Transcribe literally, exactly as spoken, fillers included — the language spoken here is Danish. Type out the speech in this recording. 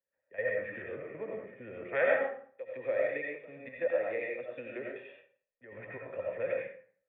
Ja, jeg beskyder. Nu kan du beskyde dig. Ja, du kan ikke lægge sådan en lille areal og skyde løs. Jo, hvis du har camouflage.